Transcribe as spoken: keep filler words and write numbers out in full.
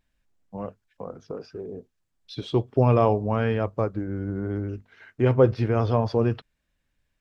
Ouais, ouais, ça c'est. Sur ce point-là, au moins, il n'y a pas de, il y a pas de divergence. On est